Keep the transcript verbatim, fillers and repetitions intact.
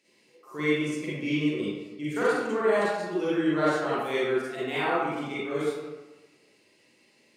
Cravings conveniently. You trust DoorDash to deliver your restaurant favorites, and now you can get groceries.